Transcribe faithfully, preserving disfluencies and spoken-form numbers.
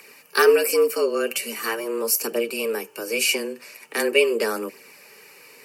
I'm looking forward to having more stability in my position and being done